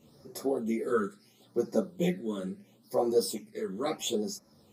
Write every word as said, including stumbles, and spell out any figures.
toward the earth with the big one from this eruption.